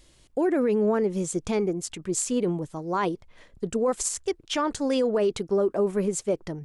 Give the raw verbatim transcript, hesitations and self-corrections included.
Ordering one of his attendants to precede him with a light, the dwarf skipped jauntily away to gloat over his victim.